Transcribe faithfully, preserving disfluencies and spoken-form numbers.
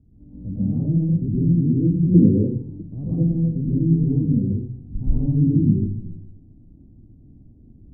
Automatic